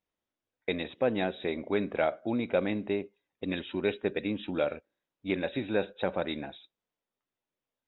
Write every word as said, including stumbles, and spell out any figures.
En España se encuentra únicamente en el sureste peninsular y en las Islas Chafarinas.